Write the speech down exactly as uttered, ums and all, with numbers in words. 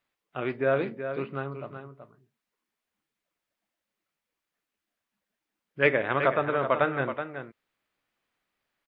අවිද්‍යාවේ තෘෂ්ණාවම තමයි. දෙකයි හැම කතන්දරම පටන් ගන්න